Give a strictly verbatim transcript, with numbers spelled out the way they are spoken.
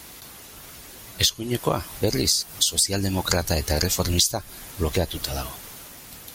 Eskuinekoa, berriz, sozialdemokrata eta erreformista blokeatuta dago.